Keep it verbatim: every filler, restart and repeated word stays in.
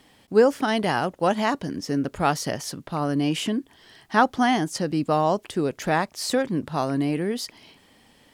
We'll find out what happens in the process of pollination, how plants have evolved to attract certain pollinators,